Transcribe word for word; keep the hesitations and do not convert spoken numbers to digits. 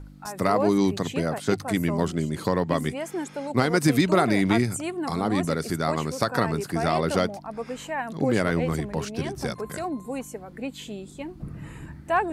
stravujú, trpia všetkými možnými chorobami. No aj medzi vybranými, a na výbere si dávame sakramentsky záležať, umierajú mnohí po štyridsiatke.